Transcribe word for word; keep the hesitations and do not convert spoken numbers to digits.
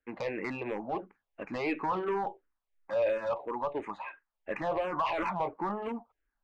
ان كان ايه اللي موجود، هتلاقيه كله آه خروجات وفسح. هتلاقي بقى البحر الاحمر كله